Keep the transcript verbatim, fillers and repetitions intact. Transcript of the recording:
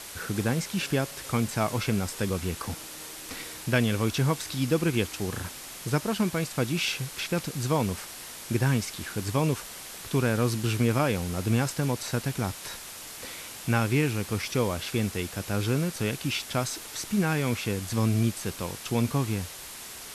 Gdański świat końca osiemnastego wieku. Daniel Wojciechowski, dobry wieczór. Zapraszam Państwa dziś w świat dzwonów, gdańskich dzwonów, które rozbrzmiewają nad miastem od setek lat. Na wieżę kościoła świętej Katarzyny co jakiś czas wspinają się dzwonnicy, to członkowie